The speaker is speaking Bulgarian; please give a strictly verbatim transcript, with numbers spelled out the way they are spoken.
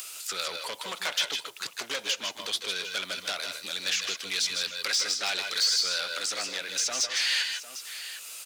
за окото, макар че тук, като погледнеш малко, доста е елементарен, нали, нещо, което ние сме пресъздали през, през ранния Ренесанс.